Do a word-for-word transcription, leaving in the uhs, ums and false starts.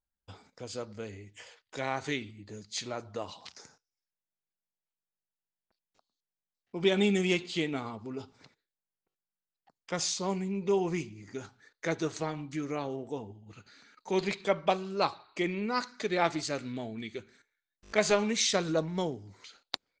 Kasabay, Kafid, Chiladat. Ubianine vietjenavula. Kasson indoviga, catafan viuraugor. Codricca ballacche, nacre avis armonica. Casa unisce all'amore.